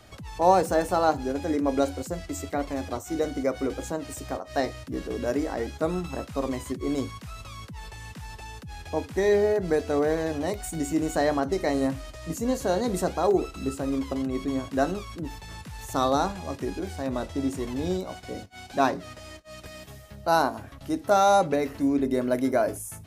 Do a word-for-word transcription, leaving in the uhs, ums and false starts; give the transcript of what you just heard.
Oh, saya salah. Ternyata lima belas persen physical penetrasi dan tiga puluh persen physical attack gitu dari item Raptor Massive ini. Oke, B T W next di sini saya mati kayaknya. Di sini soalnya bisa tahu, bisa nyimpen itunya, dan salah waktu itu saya mati di sini. Oke, die. Nah, kita back to the game lagi guys.